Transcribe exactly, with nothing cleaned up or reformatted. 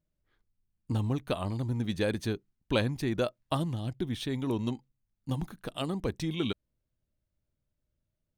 നമ്മൾ കാണണമെന്ന് വിചാരിച്ച് പ്ലാൻ ചെയ്ത ആ നാട്ടുവിഷയങ്ങളൊന്നും നമുക്ക് കാണാൻ പറ്റിയില്ലല്ലോ.